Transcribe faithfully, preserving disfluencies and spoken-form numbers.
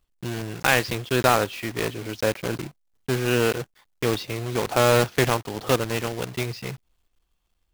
嗯，爱情最大的区别就是在这里，就是友情有它非常独特的那种稳定性。